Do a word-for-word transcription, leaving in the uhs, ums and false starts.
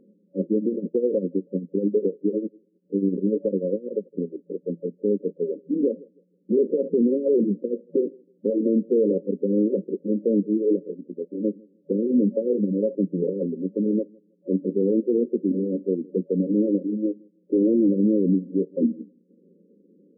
haciendo una prueba de control de erosión en el río Cargador, que por contexto de topografía, y eso ha tenido el impacto realmente de la cercanía, la presión del río y las precipitaciones se han aumentado de manera considerable. No tenemos antecedentes de este que tenía el fenómeno de la niña que en el año dos mil diez también.